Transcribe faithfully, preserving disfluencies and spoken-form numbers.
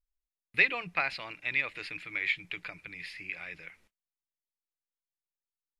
They don't pass on any of this information to Company C either.